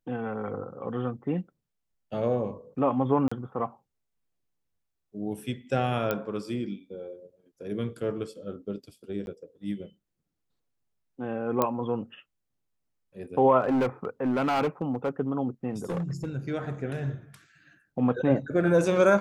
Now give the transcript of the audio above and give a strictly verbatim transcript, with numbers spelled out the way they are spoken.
آه، أرجنتين. اه. لا ما أظنش بصراحة. وفي بتاع البرازيل آه، تقريبا كارلوس ألبرتو فريرا تقريبا. آه، لا ما أظنش. ايه ده؟ هو اللي, في اللي أنا عارفهم متأكد منهم اتنين استنى دلوقتي. استنى في واحد كمان. هما اتنين. كنا للاسف رايح